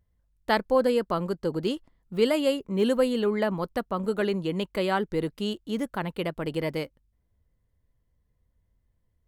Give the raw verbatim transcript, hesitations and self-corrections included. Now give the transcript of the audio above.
தற்போதைய பங்குத் தொகுதி விலையை நிலுவையிலுள்ள மொத்தப் பங்குகளின் எண்ணிக்கையால் பெருக்கி இது கணக்கிடப்படுகிறது.